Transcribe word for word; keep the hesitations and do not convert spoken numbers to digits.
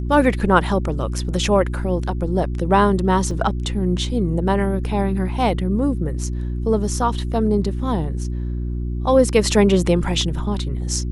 Margaret could not help her looks, with the short, curled upper lip, the round, massive, upturned chin, the manner of carrying her head, her movements, full of a soft, feminine defiance, always gave strangers the impression of haughtiness.